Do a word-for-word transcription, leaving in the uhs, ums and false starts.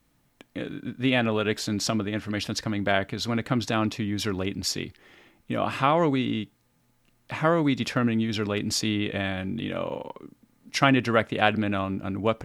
the analytics and some of the information that's coming back is when it comes down to user latency. You know, how are we how are we determining user latency and, you know, trying to direct the admin on, on what